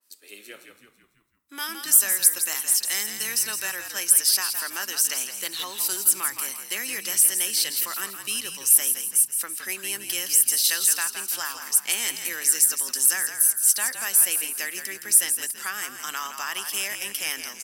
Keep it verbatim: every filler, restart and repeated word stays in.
behavior. Mom deserves the best, and there's no better place to shop for Mother's Day than Whole Foods Market. They're your destination for unbeatable savings, from premium gifts to show-stopping flowers and irresistible desserts. Start by saving thirty-three percent with Prime on all body care and candles.